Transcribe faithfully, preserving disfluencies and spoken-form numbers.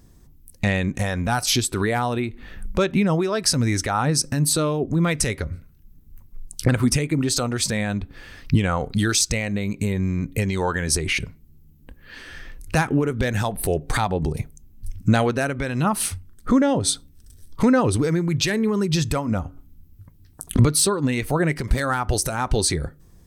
And and that's just the reality. But, you know, we like some of these guys, and so we might take them. And if we take them, just understand, you know, you're standing in in the organization. That would have been helpful, probably. Now, would that have been enough? Who knows? Who knows? I mean, we genuinely just don't know. But certainly, if we're going to compare apples to apples here,